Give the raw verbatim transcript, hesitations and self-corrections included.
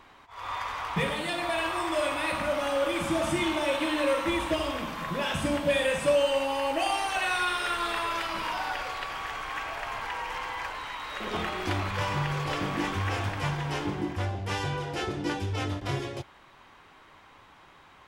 De mañana para el mundo, el maestro Mauricio Silva y Junior Ortiz con la Super Sonora.